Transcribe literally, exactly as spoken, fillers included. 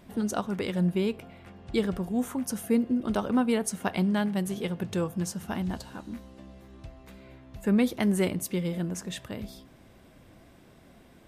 uns auch über ihren Weg, ihre Berufung zu finden und auch immer wieder zu verändern, wenn sich ihre Bedürfnisse verändert haben. Für mich ein sehr inspirierendes Gespräch.